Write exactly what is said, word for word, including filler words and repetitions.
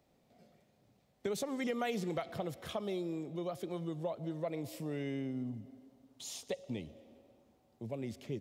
There was something really amazing about kind of coming, I think when we were running through Stepney with one of these kids.